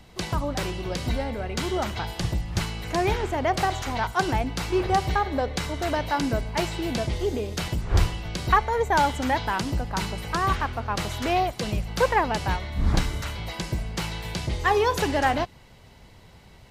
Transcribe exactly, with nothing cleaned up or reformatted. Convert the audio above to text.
tahun dua ribu dua puluh tiga dua ribu dua puluh empat. Kalian bisa daftar secara online di daftar dot u p batam dot i c dot i d atau bisa langsung datang ke kampus A atau kampus B Univ Putra Batam. Ayo segera datang.